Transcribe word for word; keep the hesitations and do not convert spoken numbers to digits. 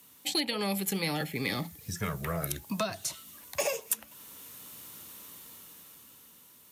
I actually don't know if it's a male or female. He's gonna run. But